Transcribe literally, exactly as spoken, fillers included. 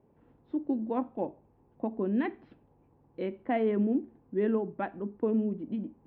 suku gorko koko natti e kaye mum welo baɗɗo ponuji ɗiɗi.